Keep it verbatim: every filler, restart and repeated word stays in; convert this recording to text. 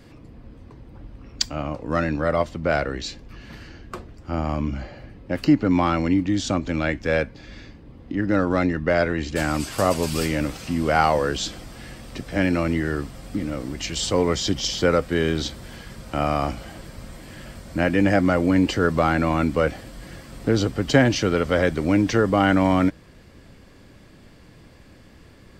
uh, running right off the batteries. Um, now keep in mind, when you do something like that, you're going to run your batteries down probably in a few hours, depending on your, you know, what your solar setup is. Uh, and I didn't have my wind turbine on, but there's a potential that if I had the wind turbine on